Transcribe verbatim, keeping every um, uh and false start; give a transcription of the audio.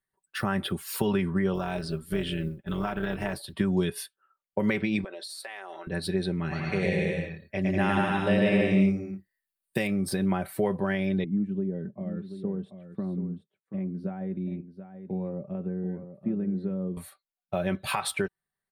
trying to fully realize a vision. And a lot of that has to do with, or maybe even a sound as it is in my head, and, and not letting things in my forebrain that usually are, are usually sourced are from, from anxiety, anxiety or other or feelings other of uh, imposter